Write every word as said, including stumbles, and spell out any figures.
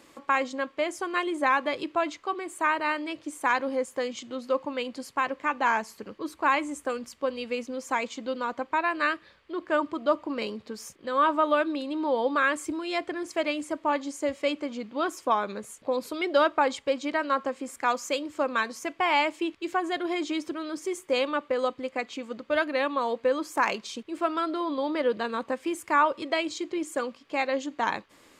página personalizada e pode começar a anexar o restante dos documentos para o cadastro, os quais estão disponíveis no site do Nota Paraná, no campo Documentos. Não há valor mínimo ou máximo e a transferência pode ser feita de duas formas. O consumidor pode pedir a nota fiscal sem informar o C P F e fazer o registro no sistema pelo aplicativo do programa ou pelo site, informando o número da nota fiscal e da instituição que quer ajudar.